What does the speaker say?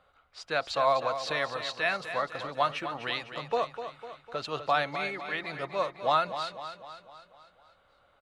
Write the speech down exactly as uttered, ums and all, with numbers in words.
Steps are what Savor stands for, because we want you to read the book. Because it was by me reading the book once,